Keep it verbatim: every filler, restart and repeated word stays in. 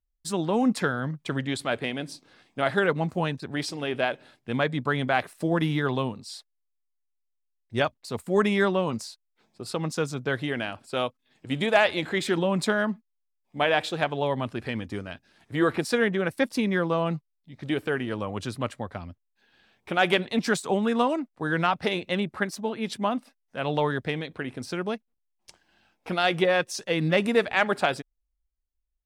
use a loan term to reduce my payments. You know, I heard at one point recently that they might be bringing back forty-year loans. Yep, so forty-year loans. So someone says that they're here now. So if you do that, you increase your loan term, you might actually have a lower monthly payment doing that. If you were considering doing a fifteen-year loan, you could do a thirty-year loan, which is much more common. Can I get an interest-only loan where you're not paying any principal each month? That'll lower your payment pretty considerably. Can I get a negative amortizing